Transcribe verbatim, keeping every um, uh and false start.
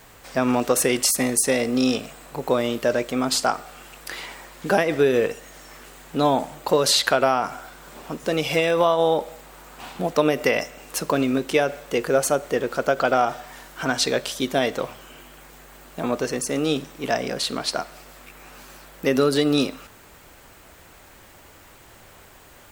山本誠一先生にご講演いただきました。外部の講師から本当に平和を求めてそこに向き合ってくださっている方から話が聞きたいと山本先生に依頼をしました。で同時に